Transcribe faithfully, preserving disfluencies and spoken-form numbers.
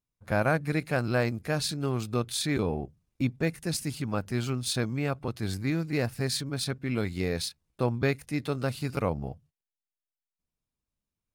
Καρά Greek Online Casinos τελεία co. Οι παίκτες στοιχηματίζουν σε μία από τις δύο διαθέσιμες επιλογές, τον παίκτη ή τον ταχυδρόμο.